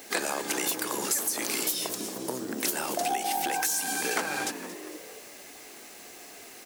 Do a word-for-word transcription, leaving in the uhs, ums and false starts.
Unglaublich großzügig, unglaublich flexibel.